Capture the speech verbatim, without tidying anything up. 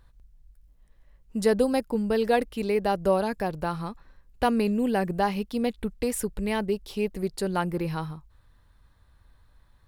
ਜਦੋਂ ਮੈਂ ਕੁੰਭਲਗੜ੍ਹ ਕਿਲ੍ਹੇ ਦਾ ਦੌਰਾ ਕਰਦਾ ਹਾਂ ਤਾਂ ਮੈਨੂੰ ਲੱਗਦਾ ਹੈ ਕਿ ਮੈਂ ਟੁੱਟੇ ਸੁਪਨਿਆਂ ਦੇ ਖੇਤ ਵਿੱਚੋਂ ਲੰਘ ਰਿਹਾ ਹਾਂ।